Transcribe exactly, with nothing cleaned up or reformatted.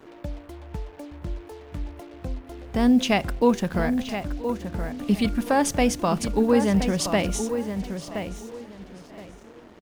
Then check autocorrect. Then check autocorrect. If you'd prefer spacebar to always enter a space, always enter a space.